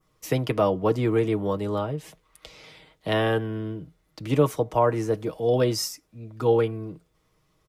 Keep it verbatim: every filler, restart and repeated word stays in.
think about what do you really want in life. And the beautiful part is that you're always going